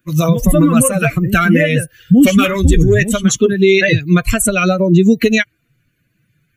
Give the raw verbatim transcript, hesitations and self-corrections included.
فما مصالح نتاع ناس، فما رونديفوات، فما شكون اللي ما تحصل على رونديفو كان